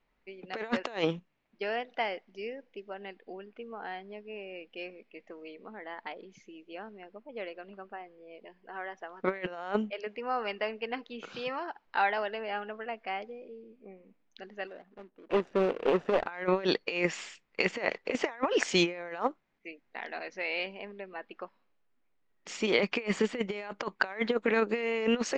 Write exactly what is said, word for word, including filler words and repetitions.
Sí, no, Pero yo, hasta ahí. yo, el ta- yo, tipo en el último año que, que, que estuvimos, ¿verdad? Ahí sí, Dios mío, cómo lloré con mis compañeros, nos abrazamos todos. ¿Verdad? El último momento en que nos quisimos, ahora vos le ves a uno por la calle y mm, no le saludas, mentira. Ese, ese árbol es, ese, ese árbol sigue, ¿verdad? Sí, claro, ese es emblemático. Sí, es que ese se llega a tocar, yo creo que, no sé